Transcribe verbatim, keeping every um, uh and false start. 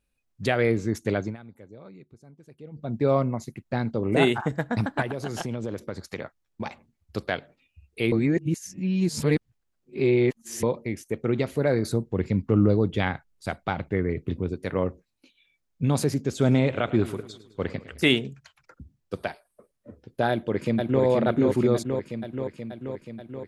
Ya ves este, las dinámicas de, oye, pues antes aquí era un panteón, no sé qué tanto, bla, sí. bla. Payasos asesinos del espacio exterior. Bueno, total. Eh, y sobre, eh, este, pero ya fuera de eso, por ejemplo, luego ya, o sea, parte de películas de terror, no sé si te suene Rápido y Furioso, por ejemplo. Sí. Total. Total, por ejemplo, por ejemplo Rápido y Furioso, por ejemplo, por ejemplo, por ejemplo,